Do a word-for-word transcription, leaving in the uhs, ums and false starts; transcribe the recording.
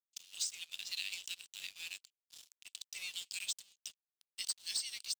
silmää sinä iltana tai yönä, kun ketutti niin ankarasti, mutta et sinä siinäkin